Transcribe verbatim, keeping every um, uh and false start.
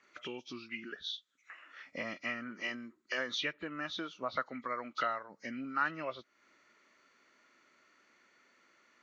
todos tus biles. En, en, en, en siete meses vas a comprar un carro. En un año vas a